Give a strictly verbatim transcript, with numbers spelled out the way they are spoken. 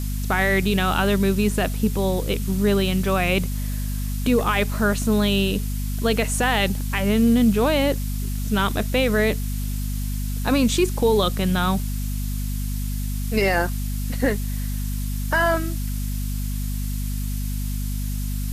inspired, you know, other movies that people it really enjoyed. Do I personally, like I said, I didn't enjoy it. It's not my favorite. I mean, she's cool looking though. Yeah. um